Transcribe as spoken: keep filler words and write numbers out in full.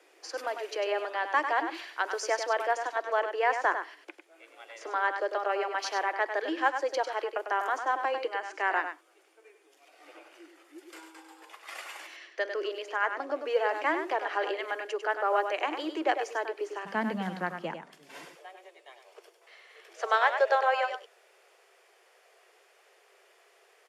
Maju Jaya mengatakan antusias warga sangat luar biasa. Semangat gotong royong masyarakat terlihat sejak hari pertama sampai dengan sekarang. Tentu ini sangat menggembirakan karena hal ini menunjukkan bahwa T N I tidak bisa dipisahkan dengan rakyat. Semangat gotong royong